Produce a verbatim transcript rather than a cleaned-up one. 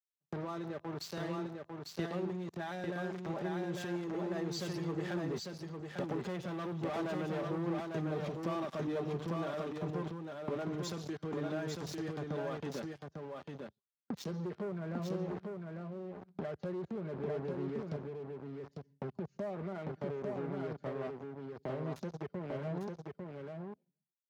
الوالد يقول السائل في قوله تعالى وإن من شيء إلا يسبح بحمده، يقول كيف نرد على من يقول إن الكفار قد يموتون على الكفر ولم يسبحوا لله تسبيحة واحدة؟ يسبحون له يعترفون بربوبيته. الكفار ما انكروا ربوبية الله، فهم يسبحون له